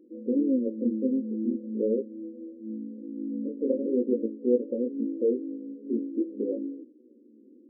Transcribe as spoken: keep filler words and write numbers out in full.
Being a continue to each word, and so that we will give the Spirit of God some faith to speak to us.